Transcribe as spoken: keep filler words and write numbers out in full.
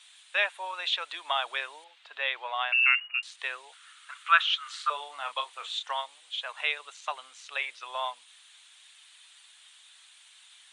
Therefore they shall do my will, today while I am still, and flesh and soul, now both are strong, shall hail the sullen slaves along.